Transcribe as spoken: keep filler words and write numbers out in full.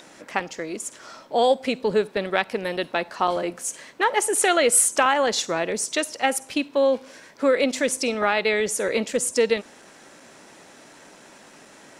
countries, all people who've been recommended by colleagues, not necessarily as stylish writers, just as people who are interesting writers or interested in